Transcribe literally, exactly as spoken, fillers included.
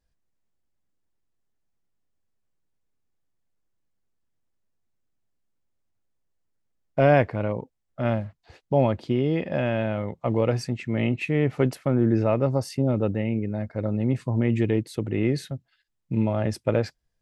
É, cara, o- é. Bom, aqui, é, agora recentemente foi disponibilizada a vacina da dengue, né, cara? Eu nem me informei direito sobre isso, mas parece